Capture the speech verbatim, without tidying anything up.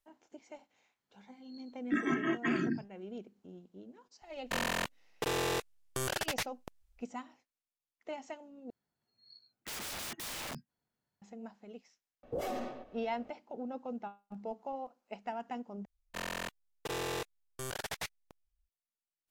dices, yo realmente necesito esto para vivir. Y, y no sé, y al final eso quizás te hacen, te hacen más feliz. Y antes uno con tampoco estaba tan contento.